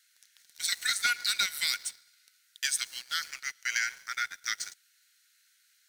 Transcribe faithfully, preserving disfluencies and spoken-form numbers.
Mister President, under V A T is about nine hundred billion under the taxes.